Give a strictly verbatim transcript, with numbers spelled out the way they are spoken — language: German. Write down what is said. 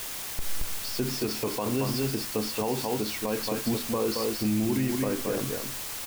Sitz des Verbandes ist das Haus des Schweizer Fußballs in Muri bei Bern.